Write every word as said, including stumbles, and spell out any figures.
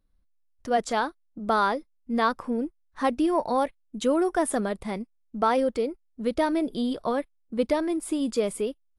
त्वचा, बाल, नाखून, हड्डियों और जोड़ों का समर्थन, बायोटिन, विटामिन ई और विटामिन सी जैसे